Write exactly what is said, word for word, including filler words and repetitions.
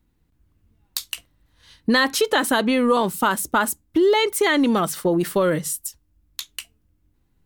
Na cheetah sabi run fast pass plenty animals for we forest.